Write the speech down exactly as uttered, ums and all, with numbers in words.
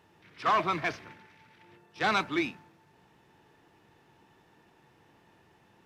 Charlton Heston, Janet Leigh.